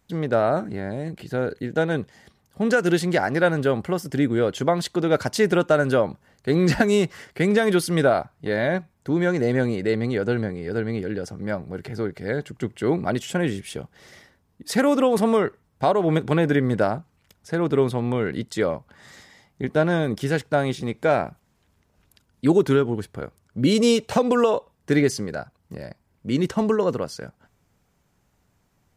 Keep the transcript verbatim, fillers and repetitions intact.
입니다. 예, 기사 일단은 혼자 들으신 게 아니라는 점 플러스 드리고요. 주방 식구들과 같이 들었다는 점 굉장히 굉장히 좋습니다. 예, 두 명이 네 명이 네 명이 여덟 명이 여덟 명이 열여섯 명 뭐 이렇게 계속 이렇게 쭉쭉쭉 많이 추천해 주십시오. 새로 들어온 선물 바로 보내드립니다. 새로 들어온 선물 있죠. 일단은 기사식당이시니까 요거 드려보고 싶어요. 미니 텀블러 드리겠습니다. 예, 미니 텀블러가 들어왔어요.